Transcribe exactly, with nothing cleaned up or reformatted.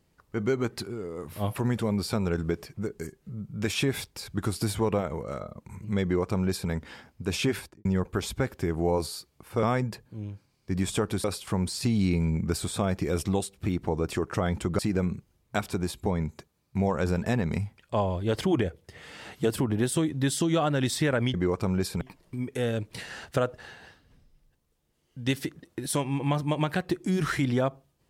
But, but uh, oh. for me to understand a little bit, the, the shift, because this is what I, uh, maybe what I'm listening, the shift in your perspective was first, mm. did you start to just from seeing the society as lost people that you're trying to see them after this point more as an enemy? Ja, jag tror det. Jag tror det. Det är så, det är så jag analyserar mitt... Maybe what I'm listening. Eh, för att det, så man, man, man kan inte urskilja